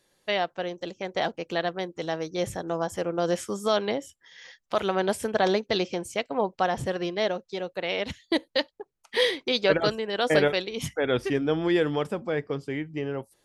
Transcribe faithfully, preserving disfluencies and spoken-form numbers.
fea pero inteligente, aunque claramente la belleza no va a ser uno de sus dones, por lo menos tendrá la inteligencia como para hacer dinero, quiero creer. Y yo Pero, con dinero soy pero, feliz. pero siendo muy hermosa puedes conseguir dinero